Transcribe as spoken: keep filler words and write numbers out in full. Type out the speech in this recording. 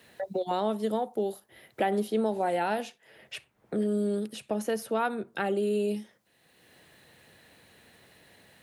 mois environ pour planifier mon voyage. Je, hum, je pensais soit m- aller